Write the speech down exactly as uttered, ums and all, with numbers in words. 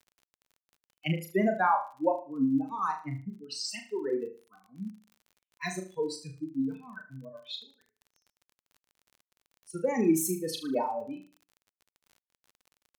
And it's been about what we're not and who we're separated from, as opposed to who we are and what our story is. So then we see this reality